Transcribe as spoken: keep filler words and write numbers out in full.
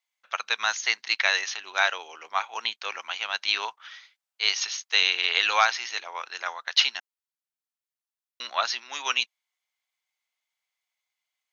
la parte más céntrica de ese lugar, o lo más bonito, lo más llamativo, es este el oasis de la, de la Huacachina. Un oasis muy bonito.